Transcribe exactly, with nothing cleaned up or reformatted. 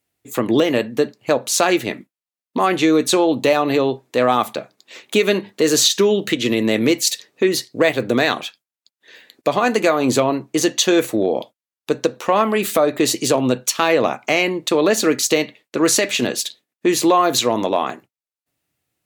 from Leonard that helped save him. Mind you, it's all downhill thereafter, given there's a stool pigeon in their midst who's ratted them out. Behind the goings-on is a turf war, but the primary focus is on the tailor and, to a lesser extent, the receptionist, whose lives are on the line.